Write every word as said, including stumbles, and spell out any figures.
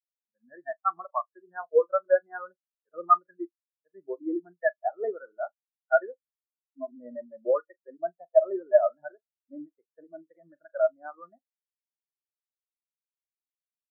වෙන්නේ නැත්නම් මට පස්සේ දිහා හෝල් කරන් දාන්න යාළුවනේ. ඒකවල මම මෙතනදී මේ බොඩි එලිමන්ට් එක කරලා ඉවර වෙලා හරිද? මම මේ මේ බෝල්ට් එක එලිමන්ට් එක කරලා ඉවර වෙලා යාළුවනේ හරිද? මේ ටෙක්ස් එලිමන්ට් එකෙන් මෙතන කරන්න යාළුවනේ.